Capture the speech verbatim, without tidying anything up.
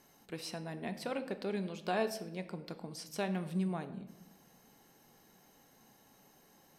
профессиональные актеры, которые нуждаются в неком таком социальном внимании.